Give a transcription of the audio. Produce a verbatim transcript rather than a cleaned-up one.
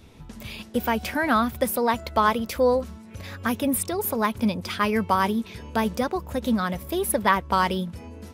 If I turn off the Select Body tool, I can still select an entire body by double-clicking on a face of that body